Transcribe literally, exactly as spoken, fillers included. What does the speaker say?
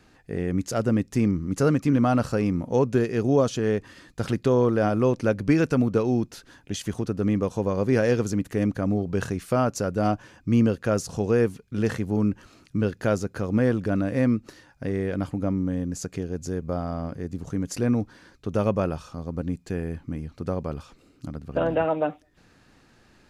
מצעד המתים, מצעד המתים למען החיים, עוד אירוע שתכליתו להעלות, להגביר את המודעות לשפיכות הדמים ברחוב הערבי. הערב זה מתקיים כאמור בחיפה, צעדה ממרכז חורב לכיוון מרכז הכרמל, גן האם. אנחנו גם נסקר את זה בדיווחים אצלנו. תודה רבה לך, הרבנית מאיר. תודה רבה לך על הדברים. תודה רבה.